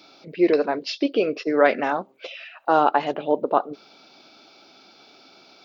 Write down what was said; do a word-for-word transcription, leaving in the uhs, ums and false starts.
computer that I'm speaking to right now, uh, I had to hold the button